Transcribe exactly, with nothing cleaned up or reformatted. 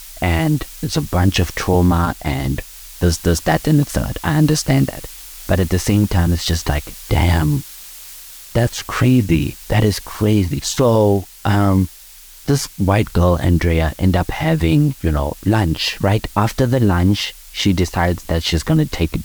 and it's a bunch of trauma and this, this, that, and the third. I understand that. But at the same time, it's just like, damn, that's crazy. That is crazy. So, um, this white girl, Andrea, end up having, you know, lunch. Right after the lunch, she decides that she's going to take